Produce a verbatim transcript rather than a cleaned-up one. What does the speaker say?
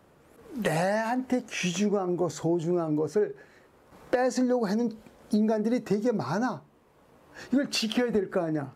내한테 귀중한 것, 소중한 것을 뺏으려고 하는 인간들이 되게 많아. 이걸 지켜야 될 거 아니야.